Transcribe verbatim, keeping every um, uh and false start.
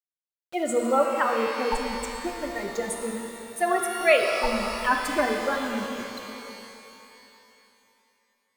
It is a low-calorie protein that's quick for digesting, so it's great for me after I run in the beach.